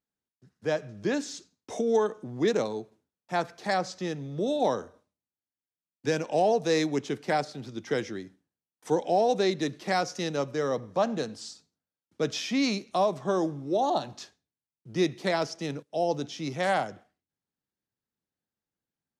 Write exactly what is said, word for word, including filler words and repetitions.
that this poor widow hath cast in more than all they which have cast into the treasury. For all they did cast in of their abundance, but she of her want did cast in all that she had,